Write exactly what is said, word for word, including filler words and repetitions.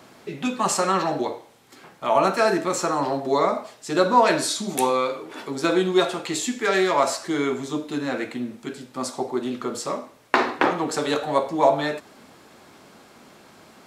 et deux pinces à linge en bois. Alors l'intérêt des pinces à linge en bois, c'est d'abord elles s'ouvrent, vous avez une ouverture qui est supérieure à ce que vous obtenez avec une petite pince crocodile comme ça. Donc ça veut dire qu'on va pouvoir mettre